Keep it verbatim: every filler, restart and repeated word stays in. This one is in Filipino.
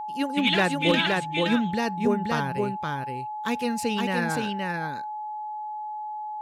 Yung, yung Bloodborne, yung Bloodborne, yung Bloodborne, yung Bloodborne pare, pare, I can say I na, can say na,